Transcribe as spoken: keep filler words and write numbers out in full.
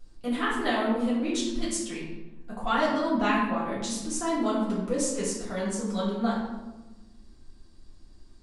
In half an hour we had reached Pitt Street, a quiet little backwater just beside one of the briskest currents of London life.